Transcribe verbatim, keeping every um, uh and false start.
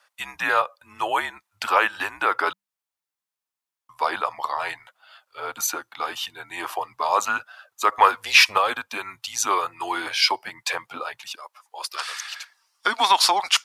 in der neuen Dreiländergalerie Weil am Rhein. Äh, das ist ja gleich in der Nähe von Basel. Sag mal, wie schneidet denn dieser neue Shopping-Tempel eigentlich ab, aus deiner Sicht? Ich muss auch sagen,